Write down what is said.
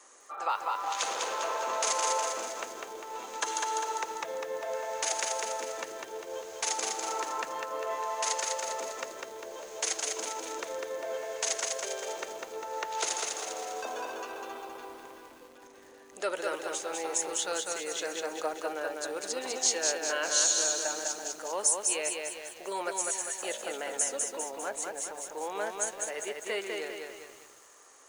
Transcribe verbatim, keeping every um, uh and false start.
dva. Dobar dan, poštovani slušalci, želim vam Gordana Đurđević. Naš današnji gost je glumac Irfan Mensur, glumac, ne samo glumac, reditelj,